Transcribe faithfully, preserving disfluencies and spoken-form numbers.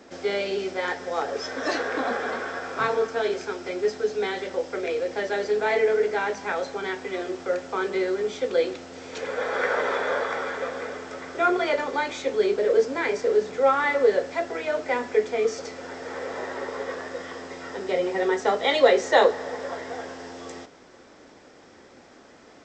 day that was. I will tell you something, this was magical for me, because I was invited over to God's house one afternoon for fondue and Chablis. Normally I don't like Chablis, but it was nice. It was dry with a peppery oak aftertaste. I'm getting ahead of myself. Anyway, so